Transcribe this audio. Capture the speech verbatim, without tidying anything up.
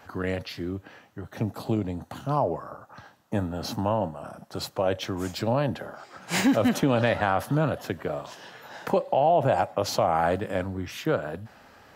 grant you your concluding power in this moment, despite your rejoinder of two and a half minutes ago. Put all that aside, and we should,